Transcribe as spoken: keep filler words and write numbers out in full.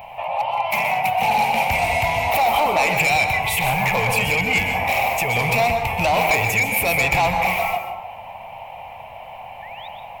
饭后来一瓶儿，爽口去油腻。九龙斋老北京酸梅汤。